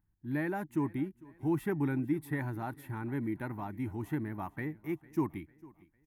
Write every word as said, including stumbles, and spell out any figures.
لیلی چوٹی ہوشے بلندی چھ ہزار چھیانوے میٹر وادی ہوشے میں واقع ایک چوٹی